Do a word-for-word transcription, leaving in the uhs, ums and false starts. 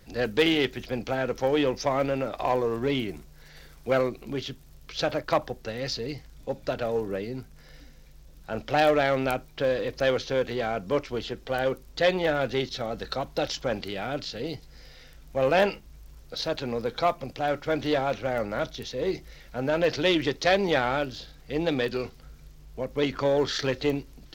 There'll be, if it's been planted before, you'll find in all a rain. Well, we should set a cup up there, see, up that old rain, and plough down that, uh, if they was thirty yard butts, we should plough ten yards each side the cup, that's twenty yards, see. Well then, set another cup and plough twenty yards round that, you see, and then it leaves you ten yards in the middle, what we call slitting